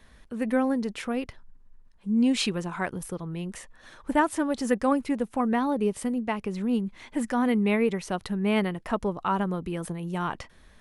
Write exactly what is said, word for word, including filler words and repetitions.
The girl in Detroit? I knew she was a heartless little minx. Without so much as a going through the formality of sending back his ring, has gone and married herself to a man and a couple of automobiles and a yacht.